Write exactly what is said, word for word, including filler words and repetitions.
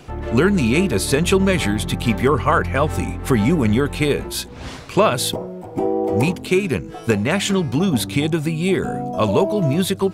Learn the eight essential measures to keep your heart healthy for you and your kids. Plus, meet Caden, the National Blues Kid of the Year, a local musical